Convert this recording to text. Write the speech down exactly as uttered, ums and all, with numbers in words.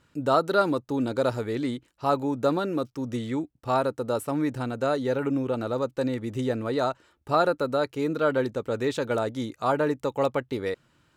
ದಾದ್ರಾ ಮತ್ತು ನಗರ ಹವೇಲಿ ಹಾಗೂ ದಮನ್ ಮತ್ತು ದಿಯು ಭಾರತದ ಸಂವಿಧಾನದ ಎರಡುನೂರ ನಲವತ್ತನೇ ವಿಧಿಯನ್ವಯ ಭಾರತದ ಕೇಂದ್ರಾಡಳಿತ ಪ್ರದೇಶಗಳಾಗಿ ಆಡಳಿತಕ್ಕೊಳಪಟ್ಟಿವೆ.